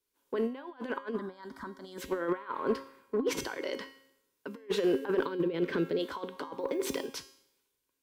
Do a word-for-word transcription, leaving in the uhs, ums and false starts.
When no other on-demand companies were around, we started a version of an on-demand company called Gobble Instant.